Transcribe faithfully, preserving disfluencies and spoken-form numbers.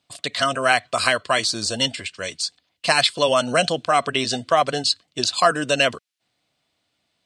to counteract the higher prices and interest rates. Cash flow on rental properties in Providence is harder than ever.